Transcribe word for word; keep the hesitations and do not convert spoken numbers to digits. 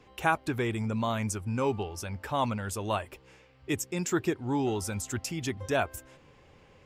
captivating the minds of nobles and commoners alike. Its intricate rules and strategic depth